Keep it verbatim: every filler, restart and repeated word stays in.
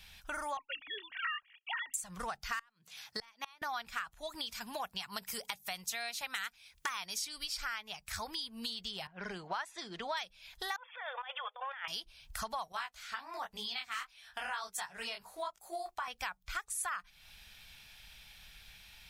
รวมไปถึงการสำรวจถ้ำและแน่นอนค่ะพวกนี้ทั้งหมดเนี่ยมันคือแอดเวนเจอร์ใช่ไหมแต่ในชื่อวิชาเนี่ยเขามีมีเดียหรือว่าสื่อด้วยแล้วสื่อมาอยู่ตรงไหนเขาบอกว่าทั้งหมดนี้นะคะเราจะเรียนควบคู่ไปกับทักษะ